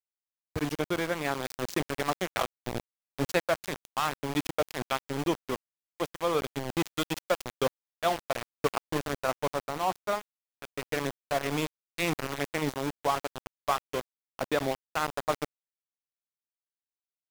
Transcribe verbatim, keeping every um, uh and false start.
il giocatore iraniano è sempre chiamato in calcio, un sei per cento, anche un undici per cento, anche un doppio, questo valore di un dieci dodici per cento è un prezzo assolutamente alla portata nostra, perché incrementare entra in un meccanismo in quadro, di fatto abbiamo tanta fase